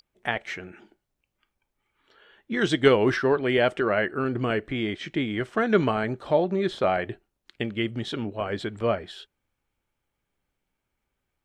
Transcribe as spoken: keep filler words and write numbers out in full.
Action. Years ago, shortly after I earned my P H D, a friend of mine called me aside and gave me some wise advice.